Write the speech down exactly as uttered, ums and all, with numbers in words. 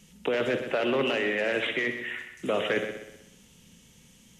puede afectarlo, la idea es que lo afecte